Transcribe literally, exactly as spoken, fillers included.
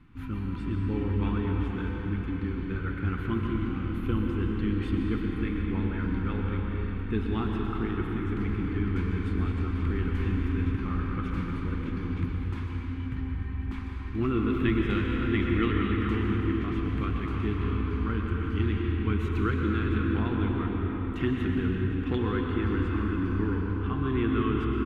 films in lower volumes that we can do that are kind of funky, uh, films that do some different things while they are developing. There's lots of creative things that we can do, and there's lots of creative things that our customers like to do. One of the things that I think is really, really cool that the Impossible Project did uh, right at the beginning was to recognize that while there were tens of millions Polaroid cameras out in the world, how many of those